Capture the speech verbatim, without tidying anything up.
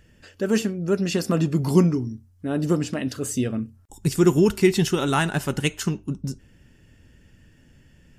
Da würde würd mich jetzt mal die Begründung, ja, die würde mich mal interessieren. Ich würde Rotkehlchen schon allein einfach direkt schon